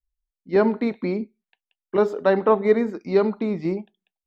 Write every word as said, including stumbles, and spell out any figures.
M T P plus diameter of gear is M T G